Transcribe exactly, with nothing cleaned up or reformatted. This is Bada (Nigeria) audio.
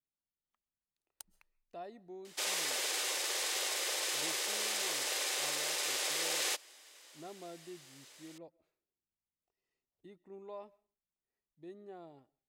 Tai bonci bokono ayakoto nama beji sielo iklum lo benya